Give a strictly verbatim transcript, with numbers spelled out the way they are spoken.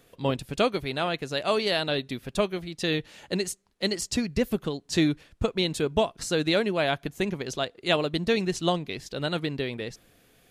more into photography. Now I can say, oh yeah, and I do photography too. And it's and it's too difficult to put me into a box. So the only way I could think of it is like, yeah, well, I've been doing this longest, and then I've been doing this.